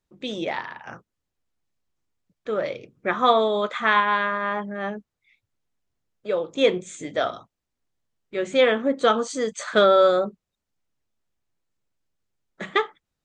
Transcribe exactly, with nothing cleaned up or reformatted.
碧雅，对，然后它有电池的，有些人会装饰车，